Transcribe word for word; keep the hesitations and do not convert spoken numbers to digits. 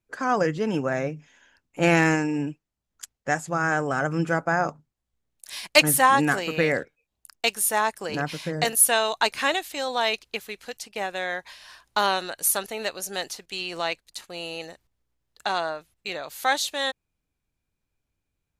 college anyway, and that's why a lot of them drop out. It's not Exactly. prepared, Exactly. not prepared. And so I kind of feel like if we put together um, something that was meant to be like between uh, you know, freshmen